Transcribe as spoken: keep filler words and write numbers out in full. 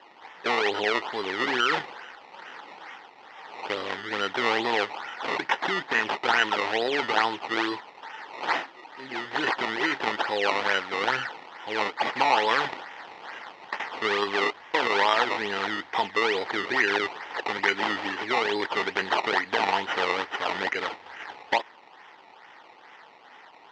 arrow hole for the rear. So I'm going to do a little sixteenth inch diameter hole down through the existing eighth inch hole I have there. I want it smaller, so that otherwise, you know, you pump oil through here, it's going to get easy to go, which would have been straight down, so that's how I make it a